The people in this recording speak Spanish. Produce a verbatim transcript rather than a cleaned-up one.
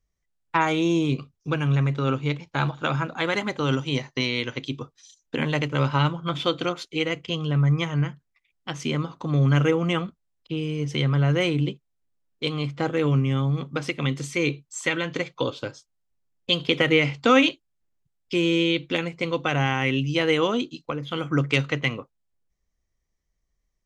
Hay, bueno, en la metodología que estábamos trabajando, hay varias metodologías de los equipos, pero en la que trabajábamos nosotros era que en la mañana hacíamos como una reunión que se llama la daily. En esta reunión básicamente se, se hablan tres cosas: en qué tarea estoy, qué planes tengo para el día de hoy y cuáles son los bloqueos que tengo.